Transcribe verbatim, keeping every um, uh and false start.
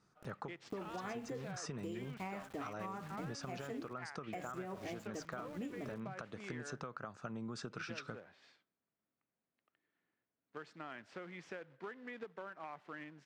jako asi není, ale my samozřejmě tohle z toho vítáme, protože dneska ten, ta definice toho crowdfundingu se trošičku Verse nine. So he said, bring me the burnt offerings